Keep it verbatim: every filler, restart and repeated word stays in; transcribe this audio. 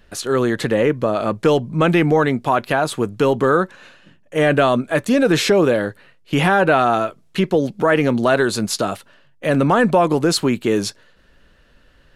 earlier today, but a Bill Monday morning podcast with Bill Burr. And um, at the end of the show there, he had uh, people writing him letters and stuff. And the mind boggle this week is